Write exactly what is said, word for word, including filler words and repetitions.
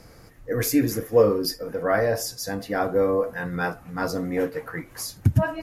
It receives the flows of the Reyes, Santiago, and Mazamiote creeks.